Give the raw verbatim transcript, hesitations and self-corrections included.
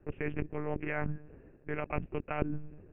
Sociología de la paz total.